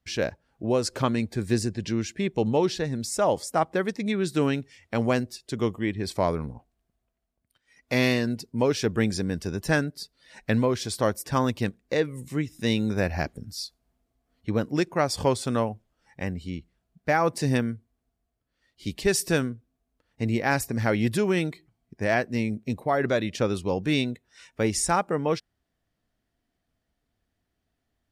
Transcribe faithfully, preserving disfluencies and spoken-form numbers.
Moshe was coming to visit the Jewish people, Moshe himself stopped everything he was doing and went to go greet his father-in-law. And Moshe brings him into the tent, and Moshe starts telling him everything that happens. He went likras chosono, and he bowed to him. He kissed him, and he asked him, how are you doing? They, they inquired about each other's well-being. Vayisaper Moshe